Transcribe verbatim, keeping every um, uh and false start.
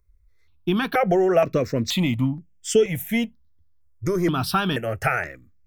Emeka borrow laptop from Chinedu so e fit do him assignment on time.